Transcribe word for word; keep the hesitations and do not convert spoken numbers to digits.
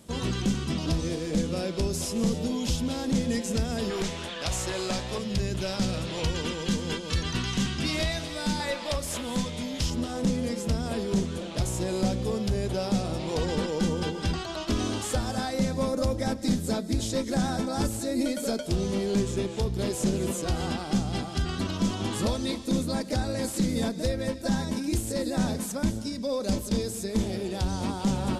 Pjevaj Bosno, dušmani nek znaju da se lako ne damo. Pjevaj Bosno, dušmani nek znaju da se lako ne damo. Sarajevo, Rogatica, Višegrad, Vlasenica, tu mi leže pokraj srca. Zvornik, Tuzla, Kalesija, Devetak, Kiseljak, svaki borac veselja.